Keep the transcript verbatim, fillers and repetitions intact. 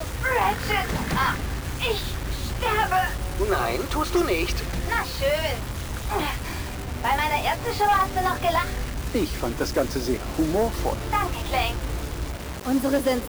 Ratchet, ich sterbe. Nein, tust du nicht. Na schön. Bei meiner ersten Show hast du noch gelacht. Ich fand das Ganze sehr humorvoll. Danke, Clank. Unsere sind